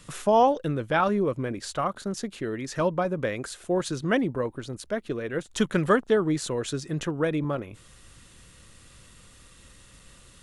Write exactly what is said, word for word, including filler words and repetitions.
A fall in the value of many stocks and securities held by the banks forces many brokers and speculators to convert their resources into ready money.